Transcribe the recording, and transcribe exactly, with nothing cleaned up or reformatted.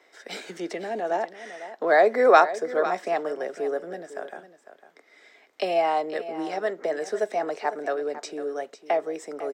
if you do not know that, where I grew up, this is where my family lives. We live in Minnesota. And we haven't been, this was a family cabin that we went to like every single